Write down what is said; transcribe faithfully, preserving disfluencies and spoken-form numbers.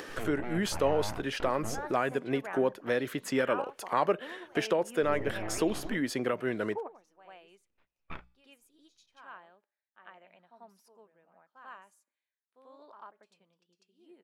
für uns hier aus der Distanz leider nicht gut verifizieren lässt. Aber besteht es denn eigentlich sonst bei uns in Graubünden mit?